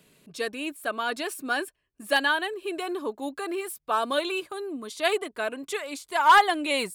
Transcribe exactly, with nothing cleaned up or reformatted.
جدید سماجس منٛز زنانن ہٕنٛدٮ۪ن حقوقن ہنٛز پامٲلی ہُنٛد مشاہدٕ کرُن چھ اشتعال انگیز۔